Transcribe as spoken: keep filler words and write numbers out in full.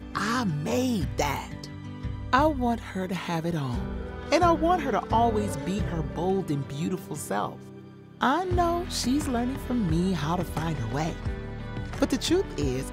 I made that. I want her to have it all, and I want her to always be her bold and beautiful self. I know she's learning from me how to find her way. But the truth is,